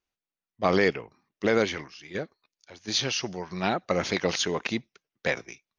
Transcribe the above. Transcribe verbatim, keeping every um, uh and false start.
Valero, ple de gelosia, es deixa subornar per a fer que el seu equip perdi.